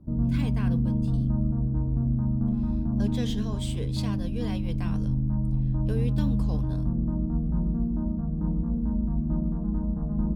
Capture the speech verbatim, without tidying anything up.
太大的问题。而这时候雪下得越来越大了，由于洞口呢